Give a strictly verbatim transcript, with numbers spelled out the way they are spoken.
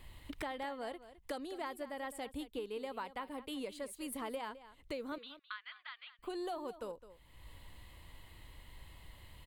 कार्डावर कमी व्याजदरासाठी केलेल्या वाटाघाटी यशस्वी झाल्या तेव्हा मी आनंदाने खुल्लो होतो.